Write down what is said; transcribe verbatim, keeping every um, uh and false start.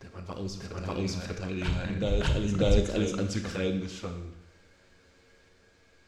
Der Mann war Außenverteidiger. Außenverteidiger. Da jetzt alles, da jetzt alles anzukreiden, ist schon...